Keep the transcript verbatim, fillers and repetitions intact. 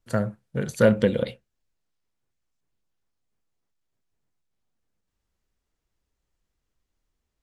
Está, está el pelo ahí.